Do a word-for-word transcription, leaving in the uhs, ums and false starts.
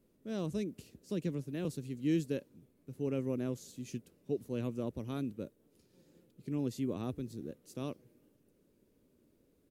Well, I think it's like everything else. If you've used it before everyone else, you should hopefully have the upper hand, but you can only see what happens at the start.